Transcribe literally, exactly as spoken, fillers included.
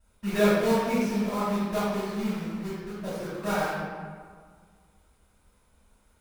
There are four things in order to